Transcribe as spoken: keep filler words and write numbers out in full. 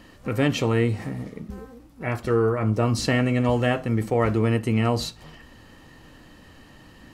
Eventually, after I'm done sanding and all that, and before I do anything else,